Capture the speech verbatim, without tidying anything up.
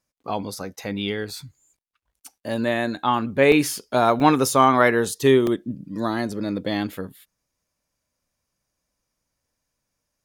almost like ten years. And then on bass, uh, one of the songwriters too, Ryan's been in the band for